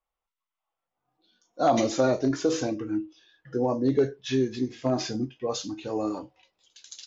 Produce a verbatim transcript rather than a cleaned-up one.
Ah, mas é, tem que ser sempre, né? Tem uma amiga de, de infância muito próxima que ela